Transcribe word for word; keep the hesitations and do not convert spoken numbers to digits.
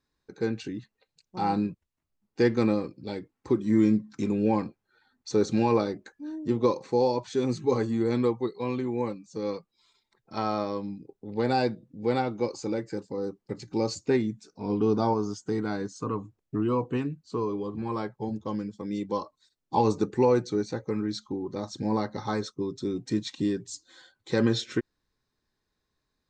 the country, wow. and they're gonna like put you in in one. So it's more like you've got four options, but you end up with only one. So um, when I when I got selected for a particular state, although that was the state I sort of grew up in, so it was more like homecoming for me. But I was deployed to a secondary school that's more like a high school to teach kids chemistry.